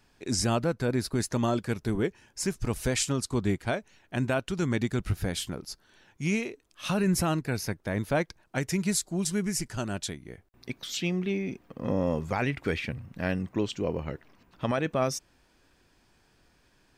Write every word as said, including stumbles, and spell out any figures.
ज्यादातर इसको इस्तेमाल करते हुए सिर्फ प्रोफेशनल्स को देखा है, and that to the medical professionals. ये हर इंसान कर सकता है। इनफैक्ट आई थिंक ये स्कूल्स में भी सिखाना चाहिए। Extremely valid question and close to our heart. हमारे पास